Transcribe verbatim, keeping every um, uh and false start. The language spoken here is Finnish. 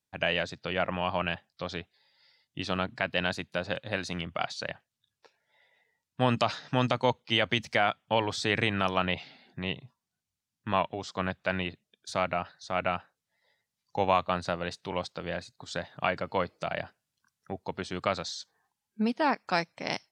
hädän, ja sitten on Jarmo Ahonen tosi isona kätenä sitten se Helsingin päässä. Ja monta, monta kokkia pitkään ollut siinä rinnalla, niin, niin mä uskon, että niin saadaan, saadaan kovaa kansainvälistä tulosta vielä sit, kun se aika koittaa ja ukko pysyy kasassa. Mitä kaikkea